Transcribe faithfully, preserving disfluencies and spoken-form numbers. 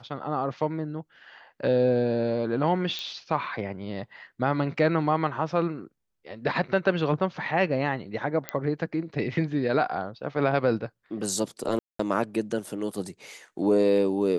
عشان انا قرفان منه. آه، لان هو مش صح يعني، مهما كان ومهما حصل. يعني ده حتى انت مش غلطان في حاجة، يعني دي حاجة بحريتك انت تنزل يا لا، مش عارف ايه الهبل ده. بالظبط، انا معاك جدا في النقطه دي. و... و...